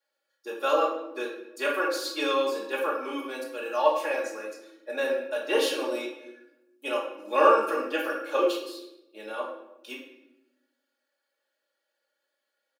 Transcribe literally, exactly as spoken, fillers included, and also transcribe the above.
Develop the different skills and different movements, but it all translates. And then additionally, you know, learn from different coaches, you know. Keep